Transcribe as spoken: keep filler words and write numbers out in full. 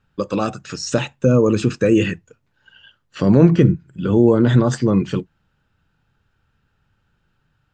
لا طلعت اتفسحت ولا شفت اي حته. فممكن اللي هو نحن اصلا في